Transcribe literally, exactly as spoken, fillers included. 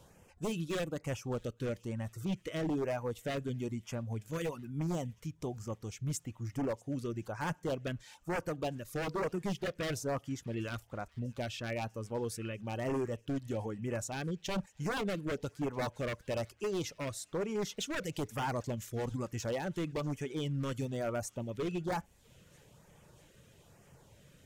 Végig érdekes volt a történet, vitt előre, hogy felgöngyörítsem, hogy vajon milyen titokzatos, misztikus dolog húzódik a háttérben. Voltak benne fordulatok is, de persze, aki ismeri Lovecraft munkásságát, az valószínűleg már előre tudja, hogy mire számítson. Jól meg voltak írva a karakterek és a sztori is, és volt egy-két váratlan fordulat is a játékban, úgyhogy én nagyon élveztem a végigját.